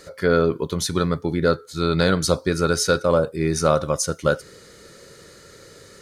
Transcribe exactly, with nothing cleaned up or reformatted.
tak o tom si budeme povídat nejenom za pět, za deset, ale i za dvacet let.